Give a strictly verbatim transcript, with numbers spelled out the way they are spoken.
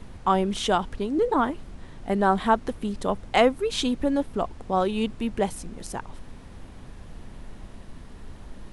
I am sharpening the knife, and I'll have the feet off every sheep in the flock while you'd be blessing yourself."